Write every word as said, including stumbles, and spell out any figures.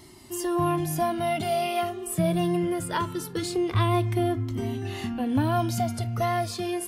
It's a warm summer day, I'm sitting in this office wishing I could play. My mom starts to cry, she's